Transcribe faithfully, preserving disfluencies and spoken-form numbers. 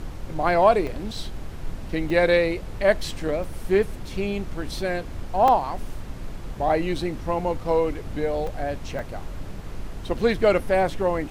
my audience can get a extra fifteen percent off by using promo code Bill at checkout. So please go to fast growing